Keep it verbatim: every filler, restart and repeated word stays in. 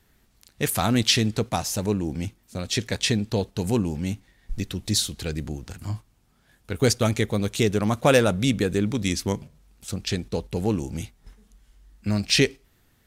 e fanno i cento passa volumi, sono circa centootto volumi di tutti i sutra di Buddha, no? Per questo anche quando chiedono ma qual è la Bibbia del buddismo, sono centootto volumi, non c'è